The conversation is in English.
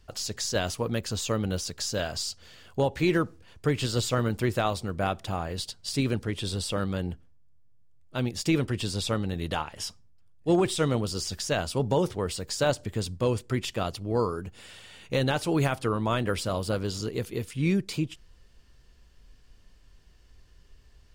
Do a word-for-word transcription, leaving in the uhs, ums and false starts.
success. What makes a sermon a success? Well, Peter preaches a sermon, three thousand are baptized. Stephen preaches a sermon. I mean, Stephen preaches a sermon and he dies. Well, which sermon was a success? Well, both were a success because both preached God's word. And that's what we have to remind ourselves of is if, if you teach